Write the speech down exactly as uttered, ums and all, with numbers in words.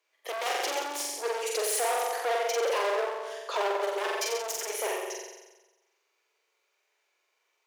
The Neptunes released a self-credited album called The Neptunes Present.